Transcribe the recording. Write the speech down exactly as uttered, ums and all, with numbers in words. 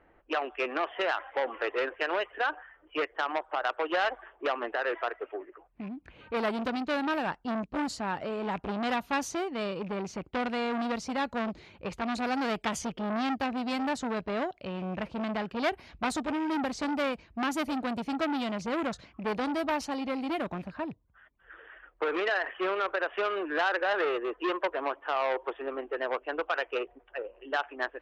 y aunque no sea competencia nuestra, sí estamos para apoyar y aumentar el parque público. El Ayuntamiento de Málaga impulsa eh, la primera fase de, del sector de universidad con, estamos hablando de casi quinientas viviendas V P O en régimen de alquiler. Va a suponer una inversión de más de cincuenta y cinco millones de euros. ¿De dónde va a salir el dinero, concejal? Pues mira, ha sido una operación larga de, de tiempo que hemos estado posiblemente negociando para que eh, la financiación